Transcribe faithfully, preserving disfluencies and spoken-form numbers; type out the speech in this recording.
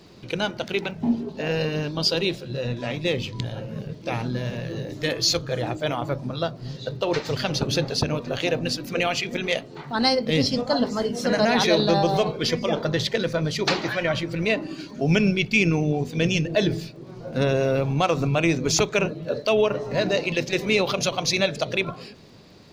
الكلام تقريبا مصاريف العلاج تاع داء السكري عافانا وعافاكم الله تطورت في الخمسه وسته سنوات الاخيره بنسبه ثمانية وعشرين بالمئة. معناها باش يتكلف مريض السكري على بالضبط باش يقول لك قداش تكلف. اما شوف انت ثمانية وعشرين بالمئة ومن مئتين وثمانين ألف مرض مريض بالسكر تطور هذا الى ثلاثمئة وخمسة وخمسين ألف تقريبا